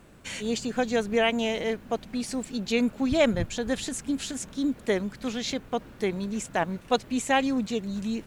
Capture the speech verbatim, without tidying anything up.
Jeśli chodzi o zbieranie podpisów i dziękujemy przede wszystkim wszystkim tym, którzy się pod tymi listami podpisali, udzielili